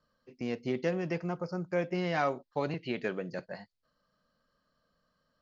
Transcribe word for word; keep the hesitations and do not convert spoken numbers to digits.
देखती हैं, थिएटर में देखना पसंद करती हैं या फोन ही थिएटर बन जाता है?